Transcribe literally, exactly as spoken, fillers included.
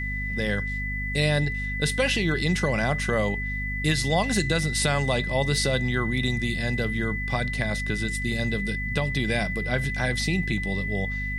there. And especially your intro and outro, as long as it doesn't sound like all of a sudden you're reading the end of your podcast because it's the end of the, don't do that. But I've I've seen people that will